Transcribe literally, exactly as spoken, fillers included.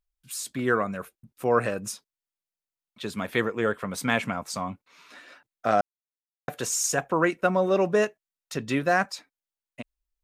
spear on their foreheads, which is my favorite lyric from a Smash Mouth song. Uh, I have to separate them a little bit to do that.